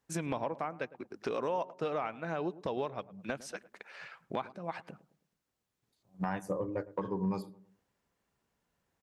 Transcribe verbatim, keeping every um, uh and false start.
لازم مهارات عندك تقرا تقرا عنها وتطورها بنفسك واحده واحده. انا عايز اقول لك برضو بمناسبه